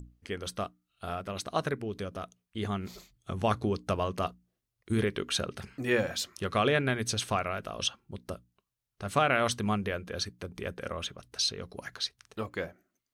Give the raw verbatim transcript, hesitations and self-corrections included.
mielenkiintoista ää, tällaista attribuutiota ihan vakuuttavalta yritykseltä, yes. joka oli ennen itse asiassa FireEyeta osa, mutta tai FireEye osti Mandiantin ja sitten tiet erosivat tässä joku aika sitten. Okei. Okay.